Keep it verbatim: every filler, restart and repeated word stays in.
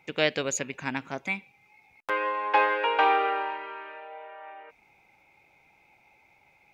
चुका है, तो बस अभी खाना खाते हैं।